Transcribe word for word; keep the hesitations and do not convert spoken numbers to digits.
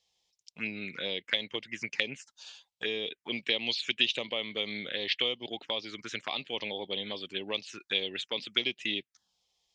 hm, äh, keinen Portugiesen kennst, äh, und der muss für dich dann beim beim, äh, Steuerbüro quasi so 'n bisschen Verantwortung auch übernehmen, also der Runs äh, Responsibility